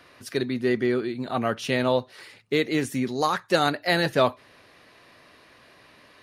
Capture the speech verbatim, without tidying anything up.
It's going to be debuting on our channel. It is the Locked On N F L